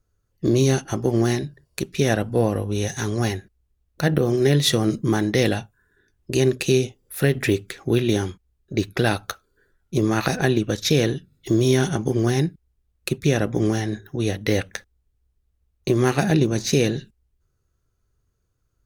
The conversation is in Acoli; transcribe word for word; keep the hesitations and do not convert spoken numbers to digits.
mia abongwen ki pyeraboro wiye angwen, ka dong Nelson Mandela gin ki Frederick William de Klerk i mwaka alip acel mia abongwen ki pyerabongwen wiye adek. I mwaka alip acel